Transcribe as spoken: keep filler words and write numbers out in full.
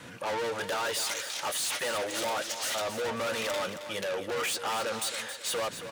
I'll roll the dice. I've spent a lot uh, more money on, you know, worse items, so I've